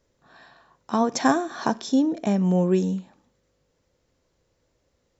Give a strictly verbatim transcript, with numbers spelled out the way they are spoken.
Altha Hakeem and Murry